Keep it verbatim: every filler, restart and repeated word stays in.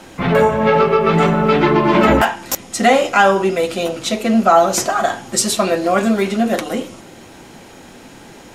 Today I will be making chicken vala stata. This is from the northern region of Italy.